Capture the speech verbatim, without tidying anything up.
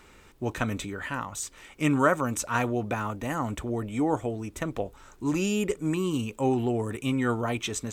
will come into your house. In reverence, I will bow down toward your holy temple. Lead me, O Lord, in your righteousness